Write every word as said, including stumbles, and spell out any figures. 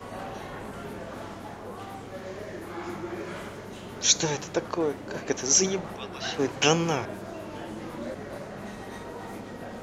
Что это такое? Как это заебало? Что это? Да на!